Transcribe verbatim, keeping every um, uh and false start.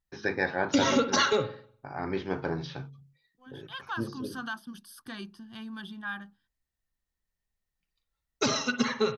agarrados à mesma, à mesma prancha. Pois, é quase como se andássemos de skate, é imaginar.